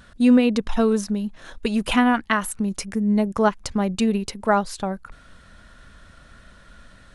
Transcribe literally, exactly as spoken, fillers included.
You may depose me, but you cannot ask me to neglect my duty to Graustark.